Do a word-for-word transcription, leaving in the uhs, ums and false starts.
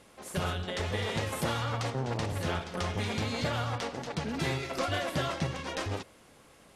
Sa nebesa, zrak probija, niko ne zna